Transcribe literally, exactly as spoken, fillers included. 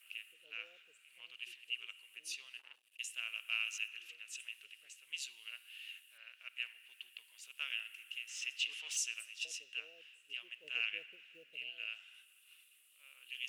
che la, in modo definitivo la Convenzione che sta alla base del finanziamento di questa misura, eh, abbiamo potuto constatare anche che se ci fosse la necessità di aumentare il, uh, le